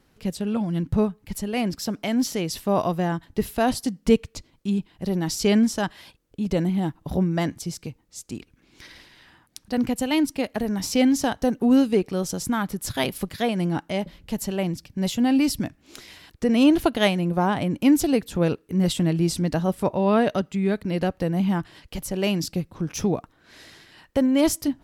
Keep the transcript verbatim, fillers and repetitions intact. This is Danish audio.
Katalonien på katalansk, som anses for at være det første digt i Renascença i denne her romantiske stil. Den katalanske Renascença, den udviklede sig snart til tre forgreninger af katalansk nationalisme. Den ene forgrening var en intellektuel nationalisme, der havde for øje at dyrke netop denne her katalanske kultur. Den næste